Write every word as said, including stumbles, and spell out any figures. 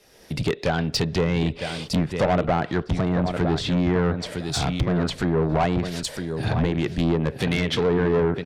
to get done today. You've thought about your plans for this year, uh, plans for your life, uh, maybe it be in the financial area